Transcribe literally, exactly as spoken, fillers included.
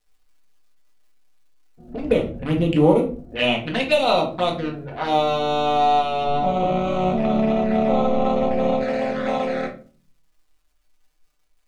Can I take your order? Yeah. Can I get a fucking uh?